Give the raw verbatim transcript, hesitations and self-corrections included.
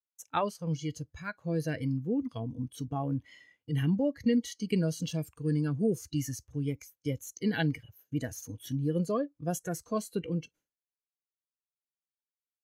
ausrangierte Parkhäuser in Wohnraum umzubauen. In Hamburg nimmt die Genossenschaft Gröninger Hof dieses Projekt jetzt in Angriff. Wie das funktionieren soll, was das kostet und